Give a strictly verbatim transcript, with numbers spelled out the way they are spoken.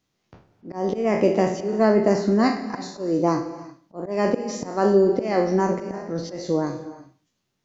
Galderak eta ziurgabetasunak asko dira, horregatik zabaldu dute hausnarketa prozesua.